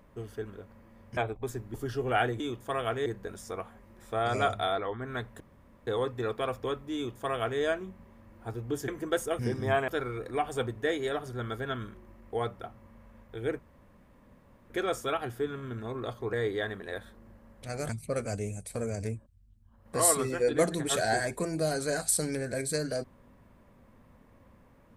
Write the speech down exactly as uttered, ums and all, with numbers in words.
الفيلم ده هتتبسط بيه، في شغل عالي جدا وتتفرج عليه جدا الصراحه. فلا لو منك تودي، لو تعرف تودي وتتفرج عليه يعني هتتبسط. يمكن بس اكتر يعني اكتر لحظه بتضايق هي لحظه لما فينوم ودع، غير كده الصراحه الفيلم من اوله لاخره رايق يعني من الاخر. انا هتفرج عليه هتفرج عليه اه بس نصيحتي ليك برضو مش هيكون بقى زي احسن من الاجزاء اللي